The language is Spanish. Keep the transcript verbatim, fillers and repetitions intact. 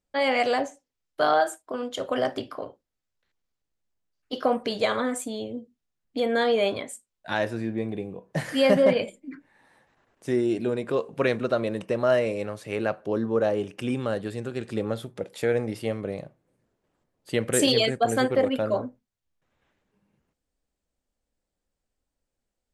de verlas todas con un chocolatico y con pijamas así bien navideñas. Ah, eso sí es bien gringo. Diez de diez. Sí, lo único, por ejemplo, también el tema de, no sé, la pólvora, el clima. Yo siento que el clima es súper chévere en diciembre. Siempre, Sí, siempre es se pone súper bastante bacano. rico.